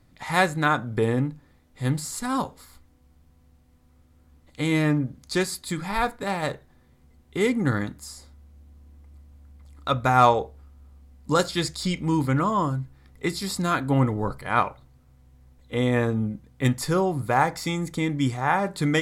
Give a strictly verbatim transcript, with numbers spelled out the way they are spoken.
has not been himself. And just to have that ignorance about let's just keep moving on, it's just not going to work out. And until vaccines can be had to make